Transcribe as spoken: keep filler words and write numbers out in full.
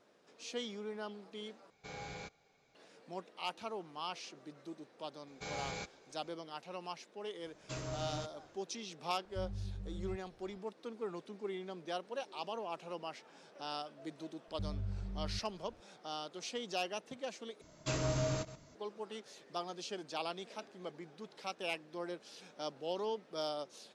সেই ইউরেনিয়ামটি মোট আঠারো মাস বিদ্যুৎ উৎপাদন করা যাবে এবং আঠারো মাস পরে এর পঁচিশ ভাগ ইউরেনিয়াম পরিবর্তন করে নতুন করে ইউরেনিয়াম দেওয়ার পরে আবারও আঠারো মাস বিদ্যুৎ উৎপাদন সম্ভব। তো সেই জায়গা থেকে আসলে প্রকল্পটি বাংলাদেশের জ্বালানি খাত কিংবা বিদ্যুৎ খাতে এক ধরনের বড়